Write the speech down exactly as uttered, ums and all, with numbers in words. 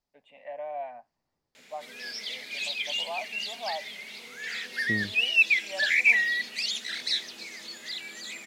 Eu tinha, era placa de tabulado dos dois lados. Sim. E, e era cirúrgico.